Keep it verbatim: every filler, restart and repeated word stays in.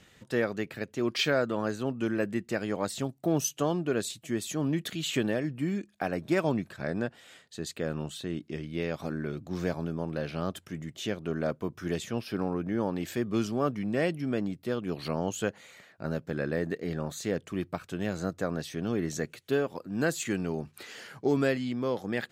Décrété au Tchad en raison de la détérioration constante de la situation nutritionnelle due à la guerre en Ukraine. C'est ce qu'a annoncé hier le gouvernement de la junte. Plus du tiers de la population, selon l'ONU, a en effet besoin d'une aide humanitaire d'urgence. Un appel à l'aide est lancé à tous les partenaires internationaux et les acteurs nationaux. Au Mali, mort mercredi